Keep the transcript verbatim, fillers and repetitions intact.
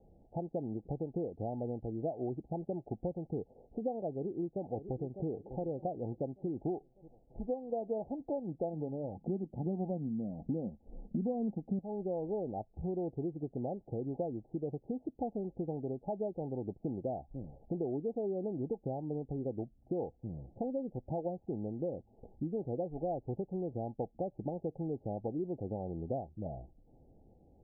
삼 점 육 퍼센트, 대한반영 토기가 오십삼 점 구 퍼센트, 시장가결이 일 점 오 퍼센트, 철회가 영 점 칠구. 시정가결 한 건 있다는 거네요. 그래도 가결 법안이 있네요. 네. 이번 국회 성적은 앞으로 들으시겠지만 계류가 육십에서 칠십 퍼센트 정도를 차지할 정도로 높습니다. 음. 근데 오재서 의원은 유독 대한반영 토기가 높죠. 음. 성적이 좋다고 할 수 있는데 이중 대다수가 조세특례 제한법과 지방세 특례 제한법 일부 개정안입니다. 네.